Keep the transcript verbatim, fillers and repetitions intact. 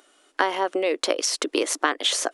I have no taste to be a Spanish subject.